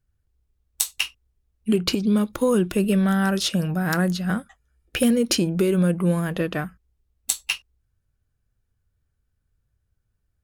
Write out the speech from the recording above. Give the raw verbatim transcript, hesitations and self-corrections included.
Jotich ma pol pege mar chieng' baraja, pia ni tich bedo maduong' adada.